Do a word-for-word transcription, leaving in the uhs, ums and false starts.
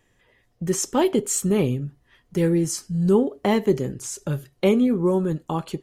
Despite its name, there is no evidence of any Roman occupation.